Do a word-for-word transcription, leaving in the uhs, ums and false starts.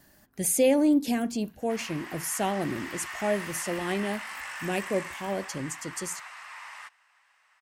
The Saline County portion of Solomon is part of the Salina Micropolitan Statistical